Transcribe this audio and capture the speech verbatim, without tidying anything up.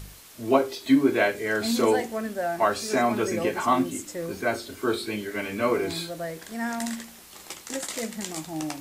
what to do with that air so like one of the, our sound doesn't get honky. Because that's the first thing you're going to notice. And we're like, you know, let's give him a home.